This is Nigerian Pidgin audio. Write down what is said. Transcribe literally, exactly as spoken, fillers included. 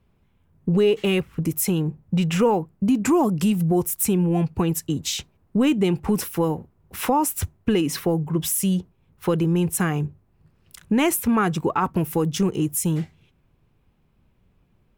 wey help the team. The draw, the draw give both team one point each, wey dem put for first place for Group C for the meantime. Next match go happen for June eighteenth.